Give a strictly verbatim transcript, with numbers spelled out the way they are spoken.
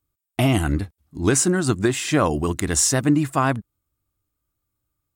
And listeners of this show will get a seventy-five dollars